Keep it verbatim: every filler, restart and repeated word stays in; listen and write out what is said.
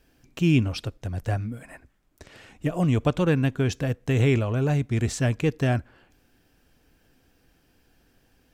kiinnosta tämä tämmöinen. Ja on jopa todennäköistä, ettei heillä ole lähipiirissään ketään,